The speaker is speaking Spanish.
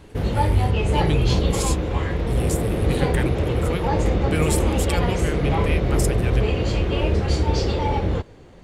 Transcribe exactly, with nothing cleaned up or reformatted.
Y este, deja caer un poco de fuego, pero está buscando realmente más allá de